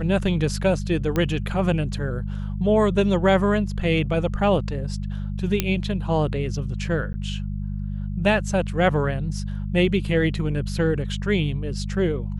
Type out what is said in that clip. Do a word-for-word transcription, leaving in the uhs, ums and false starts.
Nothing disgusted the rigid Covenanter more than the reverence paid by the prelatist to the ancient holidays of the Church. That such reverence may be carried to an absurd extreme is true,